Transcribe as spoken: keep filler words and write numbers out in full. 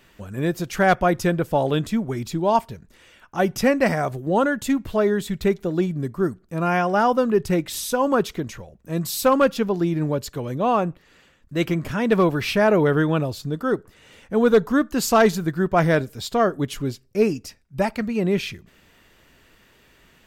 one, and it's a trap I tend to fall into way too often. I tend to have one or two players who take the lead in the group, and I allow them to take so much control and so much of a lead in what's going on, they can kind of overshadow everyone else in the group. And with a group the size of the group I had at the start, which was eight, that can be an issue.